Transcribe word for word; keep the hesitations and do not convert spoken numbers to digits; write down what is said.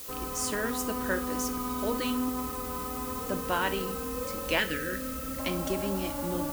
It serves the purpose of holding the body together and giving it mobility.